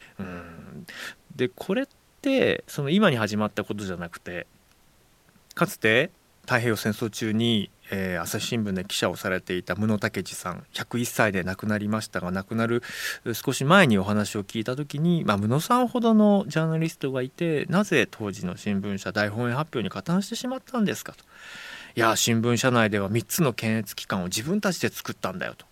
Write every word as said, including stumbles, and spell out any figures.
うん、でこれってその今に始まったことじゃなくて、かつて太平洋戦争中に、えー、朝日新聞で記者をされていた武野武治さん、ひゃくいっさいで亡くなりましたが、亡くなる少し前にお話を聞いた時に、まあ、武野さんほどのジャーナリストがいて、なぜ当時の新聞社大本営発表に加担してしまったんですかと。いや新聞社内ではみっつの検閲機関を自分たちで作ったんだよと。